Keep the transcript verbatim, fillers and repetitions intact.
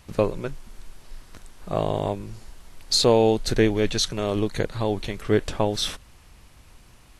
development. Um, so today we're just gonna look at how we can create tiles